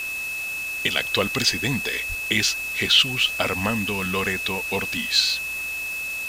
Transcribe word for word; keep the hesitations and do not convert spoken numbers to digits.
El actual presidente es Jesús Armando Loreto Ortiz.